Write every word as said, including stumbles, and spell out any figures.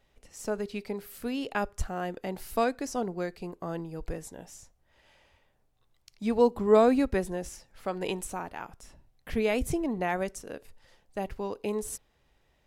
so that you can free up time and focus on working on your business. You will grow your business from the inside out, creating a narrative that will inspire